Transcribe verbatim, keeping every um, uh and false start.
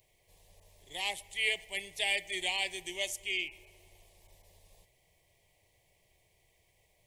राष्ट्रीय पंचायती राज दिवस की